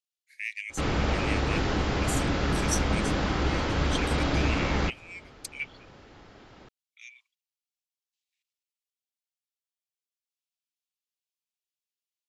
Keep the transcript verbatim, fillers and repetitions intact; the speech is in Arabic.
حاجة مثلا معينة بس خاصة مثلا شايف الدنيا يعني لا